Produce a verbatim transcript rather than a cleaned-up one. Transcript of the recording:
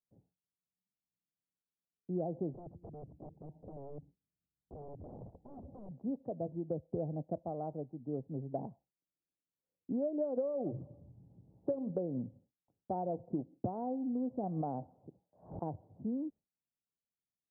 E às vezes essa é a dica da vida eterna que a palavra de Deus nos dá. E ele orou também para que o Pai nos amasse, assim